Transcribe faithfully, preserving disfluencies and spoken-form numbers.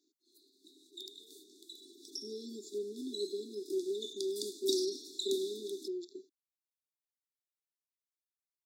Тиана Филимонова Даня управляет моими пельменями каждый.